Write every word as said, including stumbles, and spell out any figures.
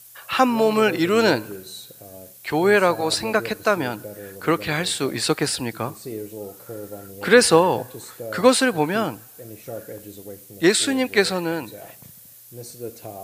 한 몸을 이루는 교회라고 생각했다면 그렇게 할 수 있었겠습니까? 그래서 그것을 보면 예수님께서는